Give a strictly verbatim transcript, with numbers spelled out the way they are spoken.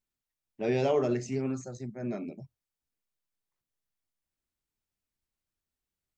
La vida laboral exige a uno estar siempre andando, ¿no?